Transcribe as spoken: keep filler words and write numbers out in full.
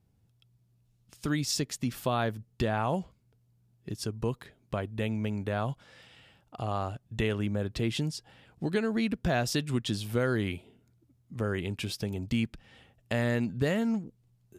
three sixty-five Tao. It's a book by Deng Ming Dao. Uh, daily meditations. We're going to read a passage which is very, very interesting and deep. And then